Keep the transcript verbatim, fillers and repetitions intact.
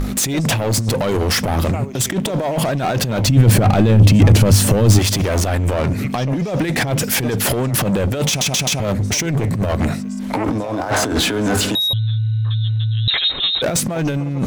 zehntausend Euro sparen. Es gibt aber auch eine Alternative für alle, die etwas vorsichtiger sein wollen. Einen Überblick hat Philipp Frohn von der Wirtschaft. Schönen guten Morgen. Guten Morgen, Axel. Schön, dass ich... Erstmal einen